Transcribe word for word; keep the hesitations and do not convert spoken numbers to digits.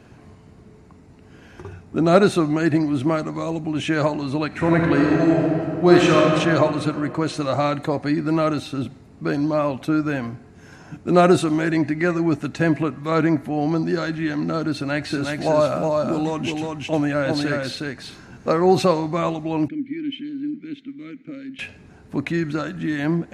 The notice of meeting was made available to shareholders electronically, or where shareholders had requested a hard copy, the notice has been mailed to them. The notice of meeting, together with the template voting form and the A G M notice and access, and access flyer, flyer were, lodged were lodged on the A S X. They are also available on Computershare's Investor Vote page for Qube's A G M